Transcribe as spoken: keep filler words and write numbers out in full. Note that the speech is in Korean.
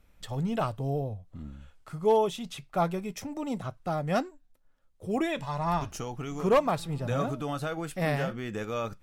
전이라도 음. 그것이 집 가격이 충분히 낮다면 고려해봐라. 그렇죠. 그리고 그런 말씀이잖아요. 내가 그동안 살고 싶은 예. 집이 내가